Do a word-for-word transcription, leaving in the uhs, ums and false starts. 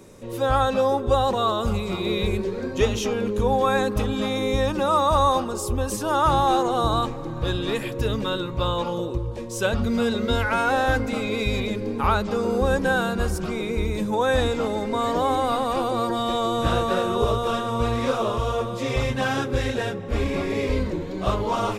فعل وبراهين جيش الكويت اللي ينام اسم سارة، اللي احتمل بارود سقم المعادين، عدونا نسقيه ويل ومرارة. هذا الوطن واليوم جينا ملبين، أرواح